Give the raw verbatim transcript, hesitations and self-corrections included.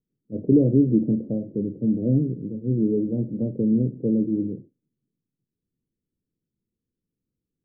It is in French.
La couleur vive du contraste et le ton bronze brille l'exemple d'Antonio Pollaguolo.